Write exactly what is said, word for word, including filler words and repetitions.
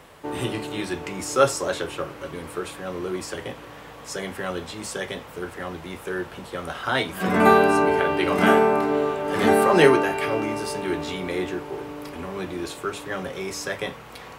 You can use a D sus slash F sharp by doing first finger on the low E second, second finger on the G second, third finger on the B third, pinky on the high E third. So we kind of dig on that. And then from there, with that kind of leads us into a G major chord. I normally do this first finger on the A second,